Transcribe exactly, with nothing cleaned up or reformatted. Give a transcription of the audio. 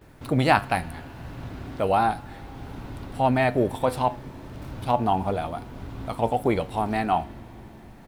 กูไม่อยากแต่งแต่ว่าพ่อแม่กูเขาก็ชอบชอบน้องเขาแล้วอะแล้วเขาก็คุยกับพ่อแม่น้อง